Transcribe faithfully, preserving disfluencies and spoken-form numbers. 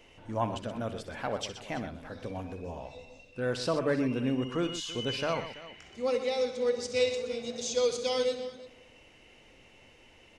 You almost don't notice the howitzer cannon parked along the wall. They're celebrating the new recruits with a show. If you want to gather toward the stage, we're going to get the show started.